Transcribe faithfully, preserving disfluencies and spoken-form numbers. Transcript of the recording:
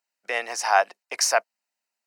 Ben has had, except